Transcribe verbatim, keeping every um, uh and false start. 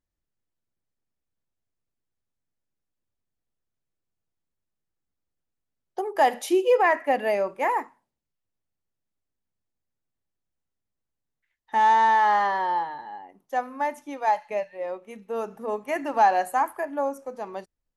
तुम करछी की बात कर रहे हो क्या? हाँ, चम्मच की बात कर रहे हो कि दो धो के दोबारा साफ कर लो उसको, चम्मच।